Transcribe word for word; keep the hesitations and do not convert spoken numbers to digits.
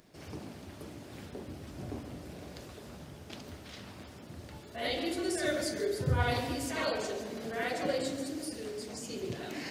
Thank you to the service groups providing these scholarships, and congratulations to the students receiving them.